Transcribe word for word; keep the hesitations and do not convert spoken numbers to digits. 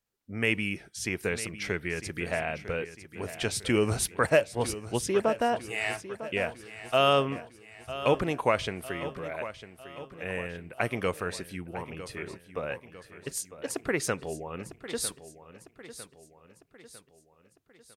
maybe see if there's maybe some trivia to be had, but with just two of us, Brett, we'll, we'll see about that. Yeah. Yeah. Um, opening question for you, Brett, and I can go first if you want me to, but it's it's a pretty simple one. Just